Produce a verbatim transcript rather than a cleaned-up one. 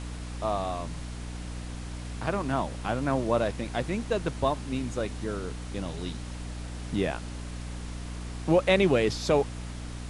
Um, I don't know. I don't know what I think. I think that the bump means like you're in a league. Yeah. Well, anyways, so